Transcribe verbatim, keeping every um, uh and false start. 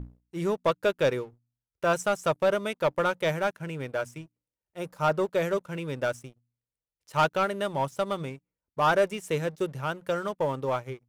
इहो पक करियो त असां सफ़र में कपड़ा कहिड़ा खणी वेंदासीं ऐं खाधो कहिड़ो खणी वेंदासीं, छाकाणि इन मौसम में ॿार जी सिहत जो ध्यान करणो पवंदो आहे।